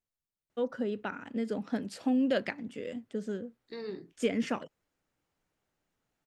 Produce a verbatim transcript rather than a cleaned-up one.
都可以把那种很冲的感觉就是嗯减少。